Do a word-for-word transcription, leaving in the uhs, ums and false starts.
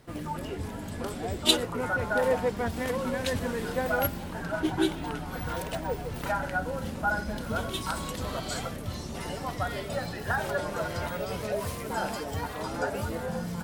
Hay protectores de paseo finales americanos. Cargadores para el celular. Tenemos baterías de larga duración.